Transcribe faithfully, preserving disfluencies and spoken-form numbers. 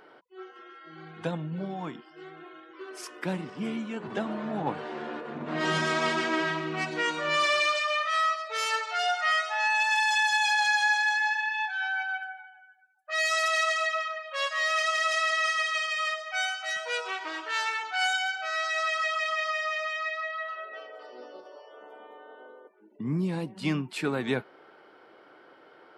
Домой! Скорее домой! Ни один человек